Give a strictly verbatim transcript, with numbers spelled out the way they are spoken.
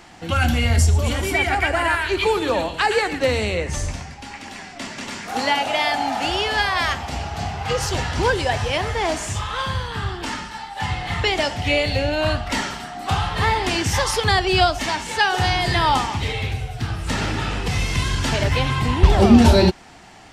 Todas las medidas de seguridad. Sofía Cámara y Julio Allendez. La gran diva y su Julio Allendez. Pero qué look. Ay, sos una diosa, sabelo. Pero qué estilo.